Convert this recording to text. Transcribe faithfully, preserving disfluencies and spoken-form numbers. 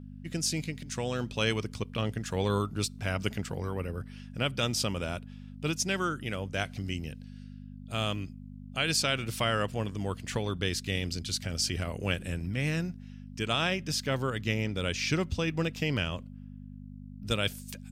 you can sync a controller and play with a clipped-on controller or just have the controller or whatever. And I've done some of that, but it's never, you know, that convenient. Um, I decided to fire up one of the more controller-based games and just kind of see how it went. And man, did I discover a game that I should have played when it came out, that I,